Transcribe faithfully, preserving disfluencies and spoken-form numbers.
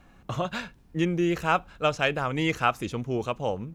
อ๋อยินดีครับเราใช้ดาวนี่ครับสีชมพูครับผม